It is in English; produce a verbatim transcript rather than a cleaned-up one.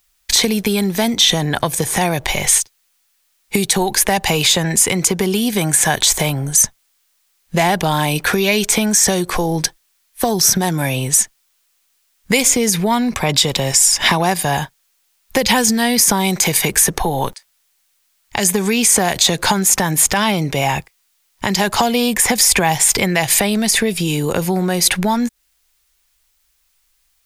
actually the invention of the therapist, who talks their patients into believing such things, thereby creating so-called false memories. This is one prejudice, however, that has no scientific support, as the researcher Constance Steinberg and her colleagues have stressed in their famous review of almost one